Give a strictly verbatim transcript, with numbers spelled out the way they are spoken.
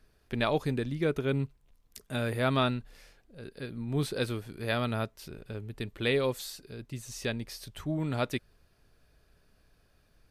bin ja auch in der Liga drin. Äh, Hermann äh, muss, also Hermann hat äh, mit den Playoffs äh, dieses Jahr nichts zu tun, hatte